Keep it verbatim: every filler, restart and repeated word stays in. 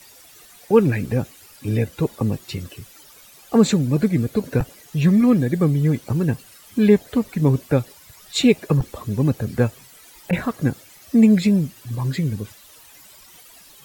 ꯑꯣꯟꯂꯥꯏꯟꯗ ꯂꯦꯞꯇꯣꯞ ꯑꯃ ꯆꯦꯟꯈꯤ, ꯑꯃꯁꯨꯡ ꯃꯗꯨꯒꯤ ꯃꯇꯨꯡꯗ ꯌꯨꯝꯂꯣꯟꯅꯔꯤꯕ ꯃꯤꯑꯣꯏ ꯑꯃꯅ ꯂꯦꯞꯇꯣꯞꯀꯤ ꯃꯍꯨꯠꯇ ꯆꯦꯛ ꯑꯃ ꯐꯪꯕ ꯃꯇꯝꯗ ꯑꯩꯍꯥꯛꯅ ꯅꯤꯡꯖꯤꯡ ꯃꯥꯡꯖꯤꯡꯅꯕ